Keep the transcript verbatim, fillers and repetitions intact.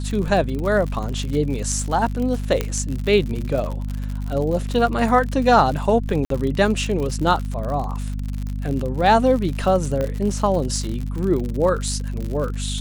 too heavy, whereupon she gave me a slap in the face and bade me go. I lifted up my heart to God, hoping the redemption was not far off, and the rather because their insolency grew worse and worse.